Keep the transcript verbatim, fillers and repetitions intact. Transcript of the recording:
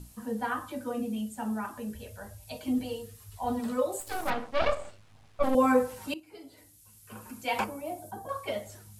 For that, you're going to need some wrapping paper. It can be unrolled still like this, or you could decorate a bucket